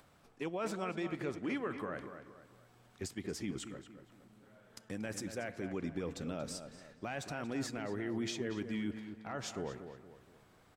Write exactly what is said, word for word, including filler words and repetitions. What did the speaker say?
It wasn't going to be because we were great. It's because he was great. And that's exactly what he built in us. Last time Lisa and I were here, we shared with you our story.